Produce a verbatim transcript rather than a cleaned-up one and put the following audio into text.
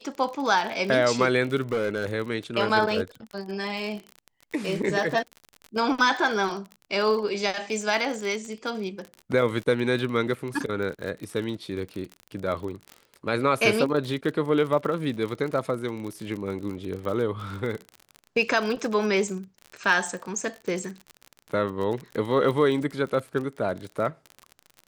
popular, é mentira. É uma lenda urbana, realmente não é, é uma verdade. lenda urbana, é... Exatamente. Não mata, não. Eu já fiz várias vezes e tô viva. Não, vitamina de manga funciona. É, isso é mentira que, que dá ruim. Mas, nossa, é essa mi... é uma dica que eu vou levar pra vida. Eu vou tentar fazer um mousse de manga um dia. Valeu. Fica muito bom mesmo. Faça, com certeza. Tá bom. Eu vou, eu vou indo que já tá ficando tarde, tá?